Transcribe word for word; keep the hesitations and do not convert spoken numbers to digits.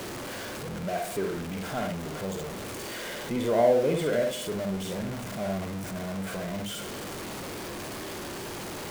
and the math theory behind the puzzle. These are all laser etched, the numbers in, um, on frames.